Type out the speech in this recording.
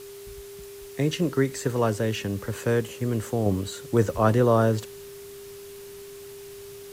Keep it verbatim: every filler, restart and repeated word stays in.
Ancient Greek civilization preferred human forms, with idealized